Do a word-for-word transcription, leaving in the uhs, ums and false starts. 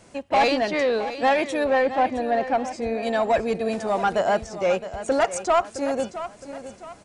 Pertinent. Very true. Very true, very pertinent when it comes to, you know, what we're doing to our Mother Earth today. So let's talk to the